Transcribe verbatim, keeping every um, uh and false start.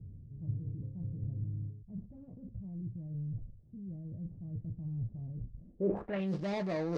Who explains their role